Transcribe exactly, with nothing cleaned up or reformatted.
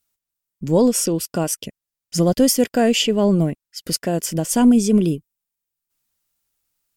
Волосы у сказки золотой сверкающей волной спускаются до самой земли.